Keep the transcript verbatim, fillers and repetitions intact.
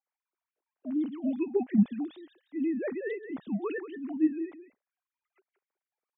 On ne peut pas plus de et les agrégés sont relativement aisés.